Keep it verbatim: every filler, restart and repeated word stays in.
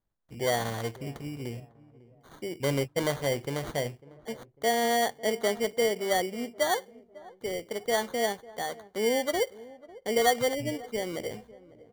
Ya, es increíble. Bueno, ¿qué más hay? ¿Qué más hay? Está el concierto de Dua Lipa, que creo que va a ser hasta octubre. El de Bad Bunny es en diciembre.